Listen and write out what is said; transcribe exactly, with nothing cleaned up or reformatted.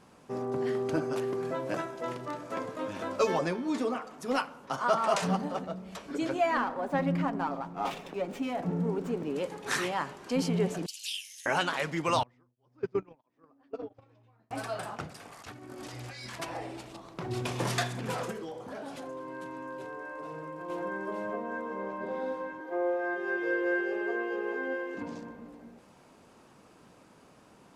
往那屋就那儿，就那儿。啊，今天啊，我算是看到了啊，远亲不如近邻，您啊，真是热心。啊，那也比不老师，我最尊重老师了。哎，好。